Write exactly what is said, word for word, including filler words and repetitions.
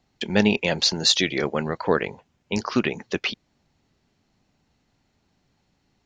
many amps in the studio when recording, including the P